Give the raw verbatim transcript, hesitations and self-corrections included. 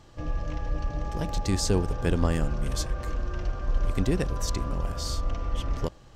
I'd like to do so with a bit of my own music. You can do that with SteamOS.